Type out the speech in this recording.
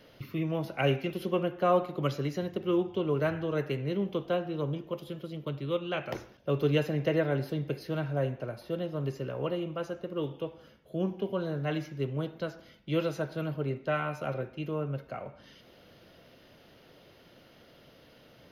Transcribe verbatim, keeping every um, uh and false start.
Fuimos a distintos supermercados que comercializan este producto, logrando retener un total de dos mil cuatrocientas cincuenta y dos latas. La autoridad sanitaria realizó inspecciones a las instalaciones donde se elabora y envasa este producto, junto con el análisis de muestras y otras acciones orientadas al retiro del mercado.